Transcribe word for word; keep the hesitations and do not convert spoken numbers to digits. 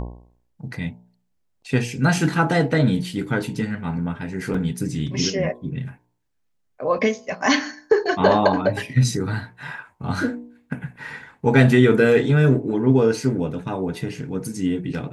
OK，确实，那是他带带你去一块儿去健身房的吗？还是说你自己一个人不是，去的呀？我更喜欢。哦，你也喜欢啊？我感觉有的，因为我如果是我的话，我确实我自己也比较